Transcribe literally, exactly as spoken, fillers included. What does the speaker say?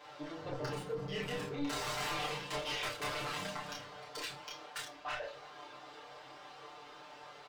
Gir gir.